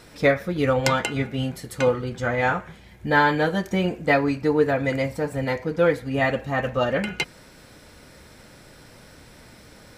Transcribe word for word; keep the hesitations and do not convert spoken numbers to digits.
Careful, you don't want your bean to totally dry out. Now another thing that we do with our menestras in Ecuador is we add a pat of butter.